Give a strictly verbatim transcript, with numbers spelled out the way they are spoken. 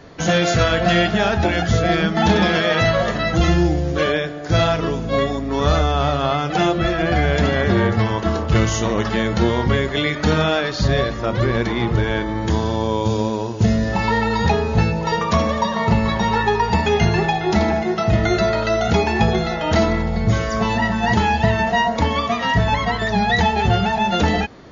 Ζέσα και γιατρέψε με, που με καρβούνο αναμένω, κι όσο κι εγώ με γλυκά εσέ θα περιμένω.